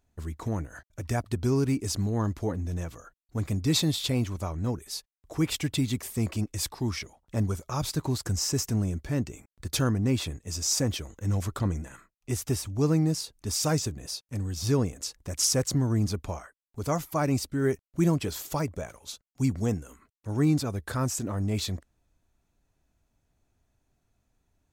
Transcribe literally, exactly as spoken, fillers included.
every corner, adaptability is more important than ever. When conditions change without notice, quick strategic thinking is crucial. And with obstacles consistently impending, determination is essential in overcoming them. It's this willingness, decisiveness, and resilience that sets Marines apart. With our fighting spirit, we don't just fight battles, we win them. Marines are the constant our nation